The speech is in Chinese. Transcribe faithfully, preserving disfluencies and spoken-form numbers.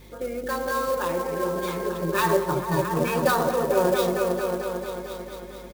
对于刚刚来的两个很大的挑战，应该要做的是